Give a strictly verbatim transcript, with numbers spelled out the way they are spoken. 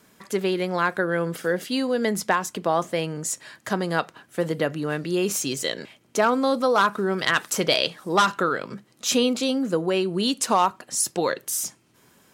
activating locker room for a few women's basketball things coming up for the W N B A season. Download the Locker Room app today. Locker Room, changing the way we talk sports.